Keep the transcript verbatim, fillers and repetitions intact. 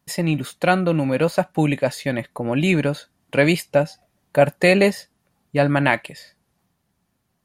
Aparecen ilustrando numerosas publicaciones como libros, revistas, carteles y almanaques.